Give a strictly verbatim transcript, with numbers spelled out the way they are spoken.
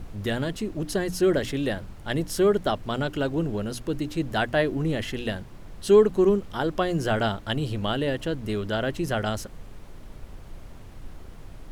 उद्यानाची उंचाय चड आशिल्ल्यान आनी चड तापमानाक लागून वनस्पतीची दाटाय उणी आशिल्ल्यान, चड करून आल्पायन झाडां आनी हिमालयाच्या देवदाराचीं झाडां आसात.